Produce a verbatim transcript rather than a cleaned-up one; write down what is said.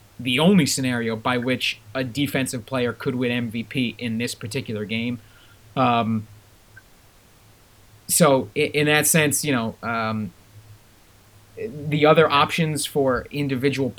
the only scenario by which a defensive player could win M V P in this particular game. Um, so in, in that sense, you know, um, the other options for individual